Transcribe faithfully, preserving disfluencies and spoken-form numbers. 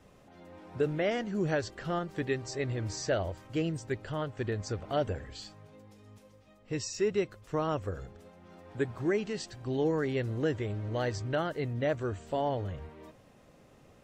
The man who has confidence in himself gains the confidence of others. Hasidic proverb. The greatest glory in living lies not in never falling,